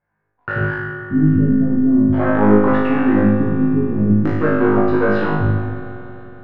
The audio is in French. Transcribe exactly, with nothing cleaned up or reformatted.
Dans le costume et un système de ventilation.